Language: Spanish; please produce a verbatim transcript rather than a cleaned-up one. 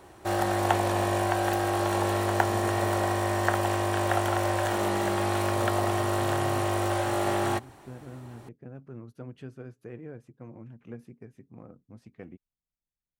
Pues me gusta mucho Soda Stereo, así como una clásica, así como musical.